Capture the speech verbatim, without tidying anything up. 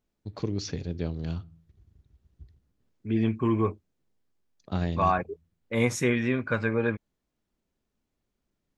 Kurgu seyrediyorum ya. Bilim kurgu. Aynen. Vay. En sevdiğim kategori